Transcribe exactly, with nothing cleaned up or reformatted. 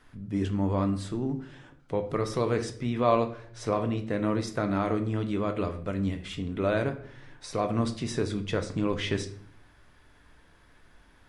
Biřmovanců po proslovech zpíval slavný tenorista Národního divadla v Brně Šindler. Slavnosti se zúčastnilo šest